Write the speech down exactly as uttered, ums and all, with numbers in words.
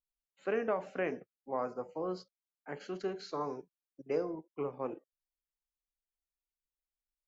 "Friend of Friend" was the first acoustic song Dave Grohl.